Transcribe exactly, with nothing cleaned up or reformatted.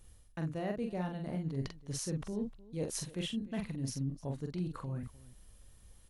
and there began and ended the simple yet sufficient mechanism of the decoy.